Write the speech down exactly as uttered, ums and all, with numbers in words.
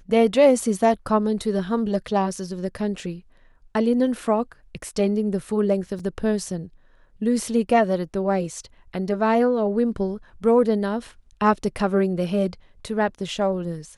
Their dress is that common to the humbler classes of the country, a linen frock extending the full length of the person, loosely gathered at the waist, and a veil or wimple broad enough, after covering the head, to wrap the shoulders.